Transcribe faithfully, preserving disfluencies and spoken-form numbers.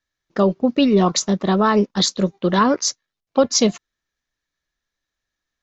que ocupi llocs de treball estructurals pot ser